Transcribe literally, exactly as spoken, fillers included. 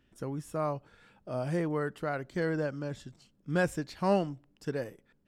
So we saw uh, Hayward try to carry that message message home today.